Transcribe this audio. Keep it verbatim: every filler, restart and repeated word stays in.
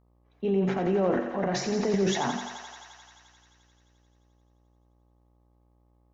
I l'inferior o recinte jussà.